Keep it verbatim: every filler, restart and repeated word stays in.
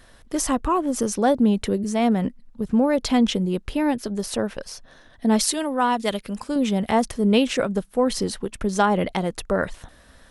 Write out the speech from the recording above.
This hypothesis led me to examine with more attention the appearance of the surface, and I soon arrived at a conclusion as to the nature of the forces which presided at its birth.